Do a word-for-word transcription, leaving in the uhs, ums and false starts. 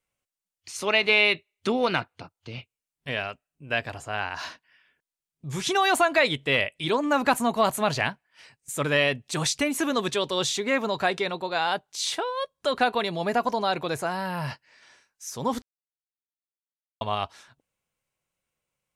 それでどうなったって？いやだからさ、部費の予算会議っていろんな部活の子集まるじゃん。それで女子テニス部の部長と手芸部の会計の子がちょっと過去に揉めたことのある子でさ、そのふまあ